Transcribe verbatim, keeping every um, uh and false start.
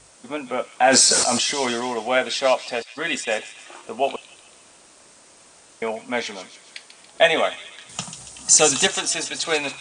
But as I'm sure you're all aware, the Sharp test really said that what was your measurement. Anyway, so the differences between the